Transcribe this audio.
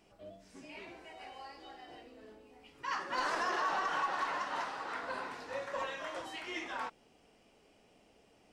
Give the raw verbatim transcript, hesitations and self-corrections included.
Siempre te voy con la terminología. ¡Le ponemos musiquita!